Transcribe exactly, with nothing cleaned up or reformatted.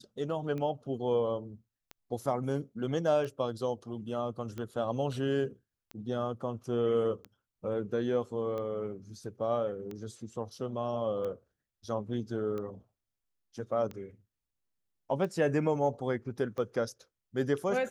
énormément pour, euh, pour faire le, mé- le ménage, par exemple, ou bien quand je vais faire à manger, ou bien quand, euh, euh, d'ailleurs, euh, je sais pas, euh, je suis sur le chemin, euh, j'ai envie de, je sais pas, de... En fait, il y a des moments pour écouter le podcast, mais des fois, je Ouais,